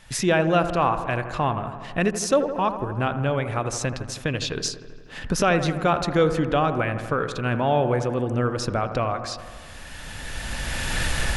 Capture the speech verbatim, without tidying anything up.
You see, I left off at a comma, and it's so awkward not knowing how the sentence finishes. Besides, you've got to go through Dogland first, and I'm always a little nervous about dogs.